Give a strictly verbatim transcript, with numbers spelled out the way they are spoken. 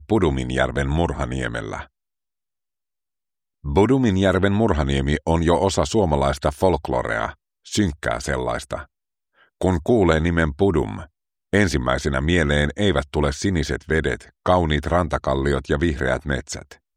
Buduminjärven murhaniemellä. Buduminjärven murhaniemi on jo osa suomalaista folklorea, synkkää sellaista. Kun kuulee nimen Budum, ensimmäisenä mieleen eivät tule siniset vedet, kauniit rantakalliot ja vihreät metsät.